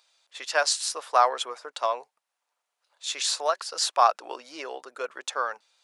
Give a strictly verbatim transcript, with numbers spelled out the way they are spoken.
She tests the flowers with her tongue. She selects a spot that will yield a good return.